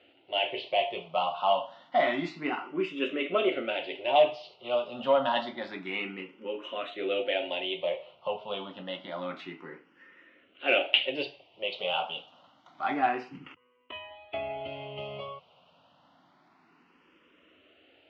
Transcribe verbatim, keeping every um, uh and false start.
my perspective about how, hey, it used to be, we should just make money from Magic. Now it's, you know, enjoy Magic as a game. It will cost you a little bit of money, but hopefully we can make it a little cheaper. I don't know. It just makes me happy. Bye, guys.